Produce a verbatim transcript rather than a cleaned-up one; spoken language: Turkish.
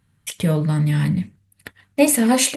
Yoldan yani. Neyse haşlı